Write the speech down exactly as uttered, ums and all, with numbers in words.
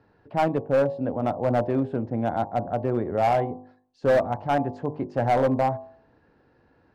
kind of person that when I when I do something, I I, I do it right. So I kind of took it to hell and back.